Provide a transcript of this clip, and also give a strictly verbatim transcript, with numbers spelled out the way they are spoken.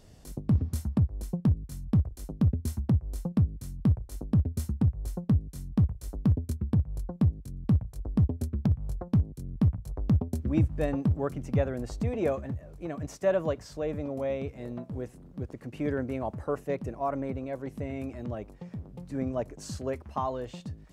We've been working together in the studio, and you know, instead of like slaving away and with with the computer and being all perfect and automating everything and like doing like slick, polished